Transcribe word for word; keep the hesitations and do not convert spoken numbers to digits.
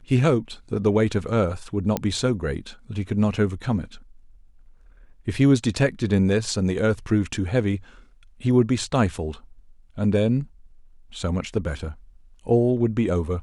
He hoped that the weight of earth would not be so great that he could not overcome it. If he was detected in this and the earth proved too heavy, he would be stifled, and then, so much the better, all would be over,